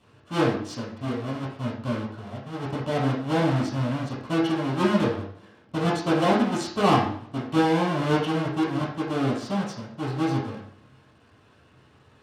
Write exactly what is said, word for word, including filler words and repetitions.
Fred said Pierre on the front door cot, with the bottle of rum in his hands, approaching the window, from which the light of the sky, the dawn merging with the ineffable sunset, was visible.